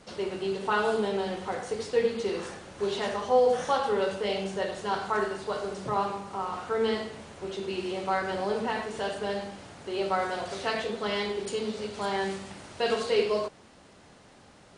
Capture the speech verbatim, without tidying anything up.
They would need to file an amendment in Part six thirty-two, which has a whole plethora of things that is not part of this wetlands prom, uh, permit, which would be the environmental impact assessment, the environmental protection plan, contingency plan, federal, state, local